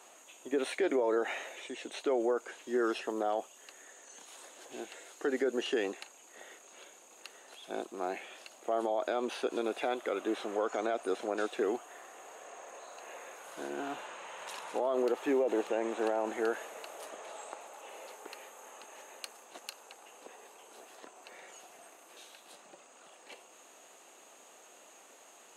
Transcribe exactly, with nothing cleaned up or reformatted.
you get a skid loader, she should still work years from now. Pretty good machine. And my Farmall M sitting in the tent, got to do some work on that this winter too. Uh, along with a few other things around here.